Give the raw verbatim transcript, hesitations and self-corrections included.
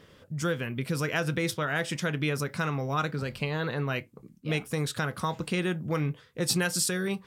driven, because like as a bass player I actually try to be as like kind of melodic as I can and like yeah. make things kind of complicated when it's necessary,